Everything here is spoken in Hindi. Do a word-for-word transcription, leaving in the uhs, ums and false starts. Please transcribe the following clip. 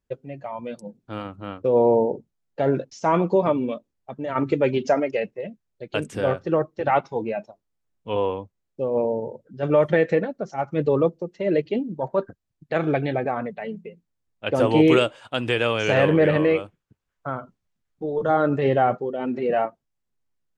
अपने गांव में हूँ। हाँ हाँ। तो कल शाम को हम अपने आम के बगीचा में गए थे, लेकिन अच्छा। लौटते लौटते रात हो गया था। ओ। तो जब लौट रहे थे ना, तो साथ में दो लोग तो थे, लेकिन बहुत डर लगने लगा आने टाइम पे, अच्छा, वो पूरा क्योंकि अंधेरा वगैरह शहर हो में गया रहने, होगा। हाँ, पूरा अंधेरा पूरा अंधेरा।